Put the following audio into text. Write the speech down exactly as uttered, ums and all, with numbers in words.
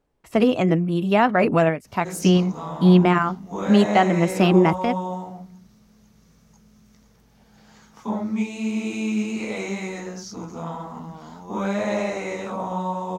City in the media, right? Whether it's texting, email, meet them in the same method. For me is the way home.